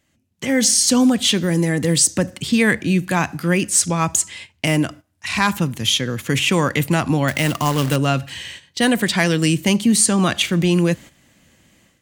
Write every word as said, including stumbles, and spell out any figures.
there's so much sugar in there. There's, but here you've got great swaps and half of the sugar for sure, if not more, and all of the love. Jennifer Tyler Lee, thank you so much for being with